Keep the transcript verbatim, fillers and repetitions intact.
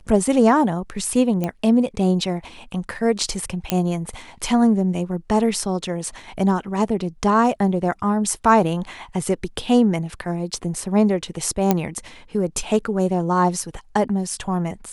Brasiliano, perceiving their imminent danger, encouraged his companions, telling them they were better soldiers and ought rather to die under their arms fighting, as it became men of courage, than surrender to the Spaniards, who would take away their lives with utmost torments.